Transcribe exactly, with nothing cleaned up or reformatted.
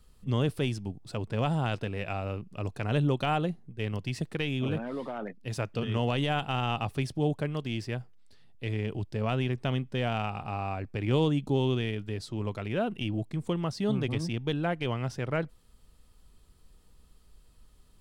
No de Facebook. O sea, usted va a, tele, a, a los canales locales de noticias creíbles. Los canales locales. Exacto. Sí. No vaya a, a Facebook a buscar noticias. Eh, usted va directamente a, a, al periódico de, de su localidad y busca información uh-huh. de que si es verdad que van a cerrar